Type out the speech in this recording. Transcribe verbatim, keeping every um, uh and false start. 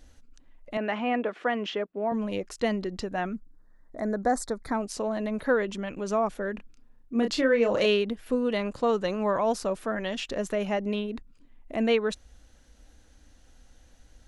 and the hand of friendship warmly extended to them, and the best of counsel and encouragement was offered. Material aid, food and clothing were also furnished as they had need, and they were